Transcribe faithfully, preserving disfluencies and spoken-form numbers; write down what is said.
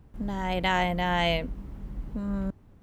ได้ได้ได้อืม